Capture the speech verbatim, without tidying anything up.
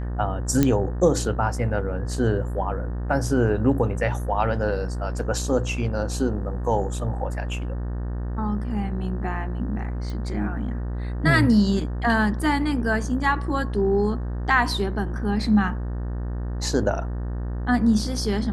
呃，只有二十八%的人是华人，但是如果你在华人的呃这个社区呢，是能够生活下去的。OK， 明白明白，是这样呀。那你、嗯、呃在那个新加坡读大学本科是吗？是的。啊、呃，你是学什么？